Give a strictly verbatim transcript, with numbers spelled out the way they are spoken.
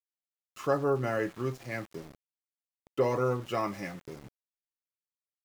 Trevor married Ruth Hampton, daughter of John Hampton.